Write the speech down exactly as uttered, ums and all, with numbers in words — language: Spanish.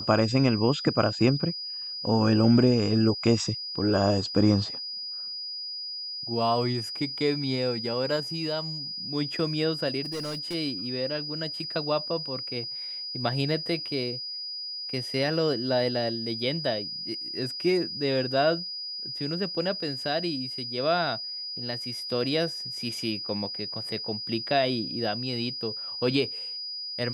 ¿Aparece en el bosque para siempre o el hombre enloquece por la experiencia? Guau, y es que qué miedo. Y ahora sí da mu- mucho miedo salir de noche y, y ver a alguna chica guapa porque imagínate que, que sea lo, la de la leyenda. Y- y- Es que de verdad, si uno se pone a pensar y, se lleva en las historias, sí, sí, como que co- se complica y, y da miedito. Oye,